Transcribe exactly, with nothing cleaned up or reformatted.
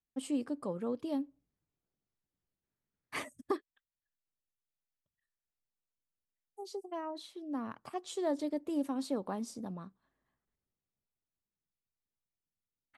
去一个狗肉店。但是他要去哪？他去的这个地方是有关系的吗？